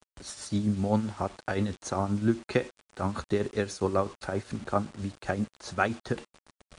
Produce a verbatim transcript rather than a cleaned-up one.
Simon hat eine Zahnlücke, dank der er so laut pfeifen kann wie kein Zweiter.